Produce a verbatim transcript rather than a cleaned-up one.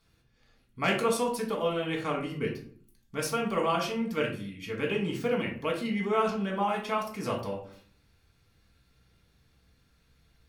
Microsoft si to ale nenechal líbit. Ve svém prohlášení tvrdí, že vedení firmy platí vývojářům nemalé částky za to,